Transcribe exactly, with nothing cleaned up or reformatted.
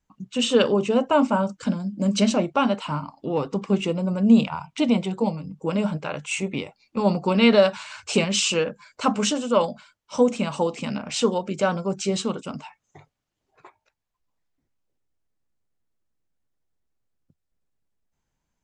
就是我觉得，但凡可能能减少一半的糖，我都不会觉得那么腻啊。这点就跟我们国内有很大的区别，因为我们国内的甜食它不是这种齁甜齁甜的，是我比较能够接受的状态。